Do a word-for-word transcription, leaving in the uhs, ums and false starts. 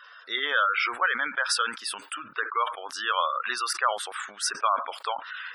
Et euh, je vois les mêmes personnes qui sont toutes d'accord pour dire euh, les Oscars on s'en fout, c'est pas important.